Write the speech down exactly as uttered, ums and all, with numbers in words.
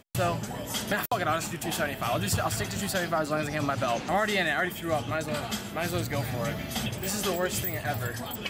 So, man, fuck it, I'll just do two seventy-five. I'll just, I'll stick to two seventy-five as long as I can with my belt. I'm already in it. I already threw up. Might as well, might as well just go for it. This is the worst thing ever.